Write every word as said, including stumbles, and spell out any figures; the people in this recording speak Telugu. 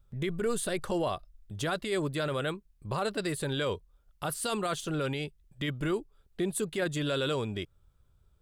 డిబ్రూ-సైఖోవా జాతీయ ఉద్యానవనం భారతదేశంలో అస్సాం రాష్ట్రంలోని డిబ్రూ, తిన్సుకియా జిల్లాలలో ఉంది.